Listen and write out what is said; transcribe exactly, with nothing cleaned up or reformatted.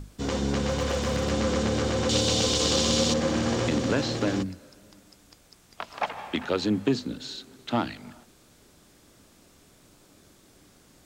In less than, because in business, time